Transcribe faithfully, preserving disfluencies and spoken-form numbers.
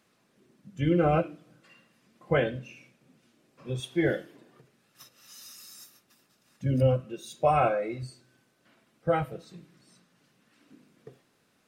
Do not quench the Spirit. Do not despise prophecies.